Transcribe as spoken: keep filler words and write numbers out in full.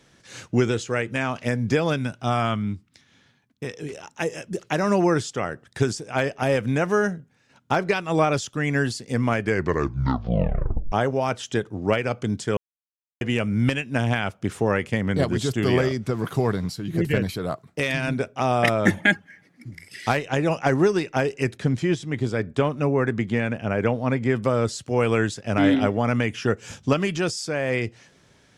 with us right now. And Dylan, um, I I don't know where to start, because I, I have never, I've gotten a lot of screeners in my day, but I've never, I watched it right up until maybe a minute and a half before I came into yeah, the studio. Yeah, we just delayed the recording so you could finish it up. And uh, I I don't, I really, I it confused me because I don't know where to begin, and I don't want to give uh, spoilers, and mm. I, I want to make sure. Let me just say,